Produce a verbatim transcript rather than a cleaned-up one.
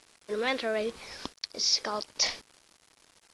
in inventory is called